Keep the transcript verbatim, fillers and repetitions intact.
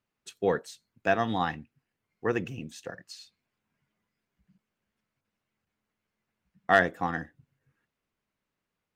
Sports. Bet online, where the game starts. All right, Connor.